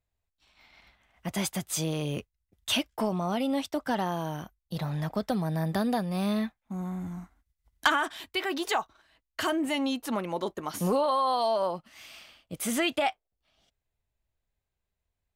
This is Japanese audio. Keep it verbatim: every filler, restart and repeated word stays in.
私たち結構周りの人からいろんなこと学んだんだね。うん。あ、てか議長、完全にいつもに戻ってます。おー。続いて